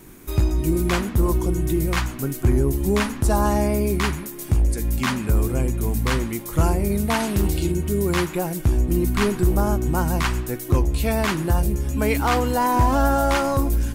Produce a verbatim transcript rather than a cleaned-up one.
อยู่นั้นตัวคนเดียวมันเปลี่ยวหัวใจจะกินอะไรก็ไม่มีใครนั่งกินด้วยกันมีเพื่อนตั้งมากมายแต่ก็แค่นั้นไม่เอาแล้ว